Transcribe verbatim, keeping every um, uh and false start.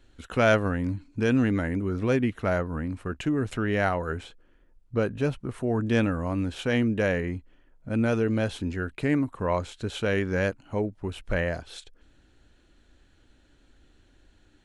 Clavering then remained with Lady Clavering for two or three hours, but just before dinner on the same day, another messenger came across to say that hope was past.